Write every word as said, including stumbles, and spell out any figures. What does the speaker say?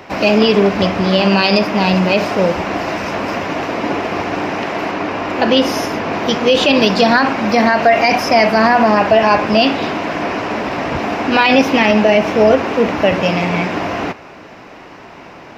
पहली रूट निकली है माइनस नाइन बाई फोर। अब इस इक्वेशन में जहाँ जहाँ पर x है वहाँ वहाँ पर आपने minus nine by four put कर देना है।